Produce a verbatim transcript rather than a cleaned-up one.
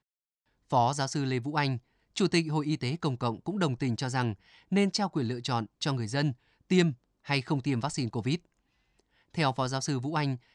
Phó giáo sư Lê Vũ Anh, Chủ tịch Hội Y tế Công cộng cũng đồng tình cho rằng nên trao quyền lựa chọn cho người dân tiêm hay không tiêm vaccine COVID. Theo Phó giáo sư Vũ Anh,